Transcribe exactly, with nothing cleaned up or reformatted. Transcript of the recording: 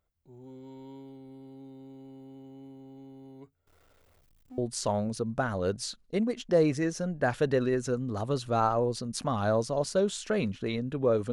Old songs and ballads, in which daisies and daffodillies and lovers' vows and smiles are so strangely interwoven